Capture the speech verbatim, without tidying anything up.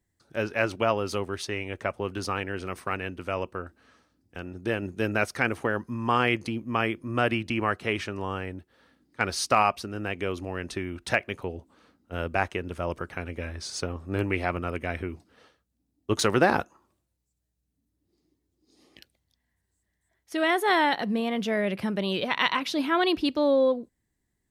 as as well as overseeing a couple of designers and a front end developer. And then then that's kind of where my de- my muddy demarcation line kind of stops, and then that goes more into technical uh, back end developer kind of guys. So and then we have another guy who looks over that. So as a, a manager at a company, actually, how many people